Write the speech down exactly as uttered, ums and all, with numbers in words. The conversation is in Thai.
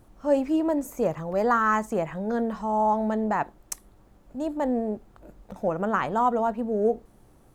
เฮ้ยพี่มันเสียทั้งเวลาเสียทั้งเงินทองมันแบบนี่มันโหมันหลายรอบแล้วว่าพี่บุ๊ก